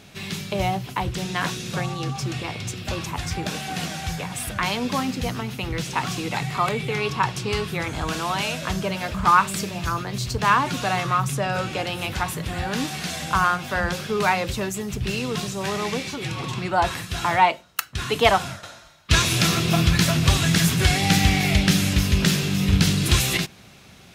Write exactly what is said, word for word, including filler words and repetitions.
if I did not bring you to get a tattoo with me. Yes, I am going to get my fingers tattooed at Color Theory Tattoo here in Illinois. I'm getting a cross to pay homage to that, but I'm also getting a crescent moon um, for who I have chosen to be, which is a little witchy. Wish me luck. All right, te quiero.